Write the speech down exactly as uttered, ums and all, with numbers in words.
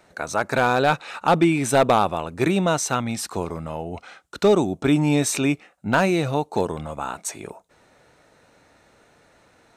za kráľa, aby ich zabával grimasami s korunou, ktorú priniesli na jeho korunováciu.